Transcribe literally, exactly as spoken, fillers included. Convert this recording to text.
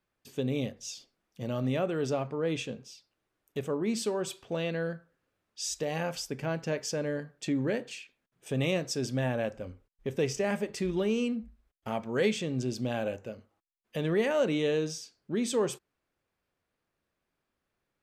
finance, and on the other is operations. If a resource planner staffs the contact center too rich, finance is mad at them. If they staff it too lean, operations is mad at them. And the reality is, resource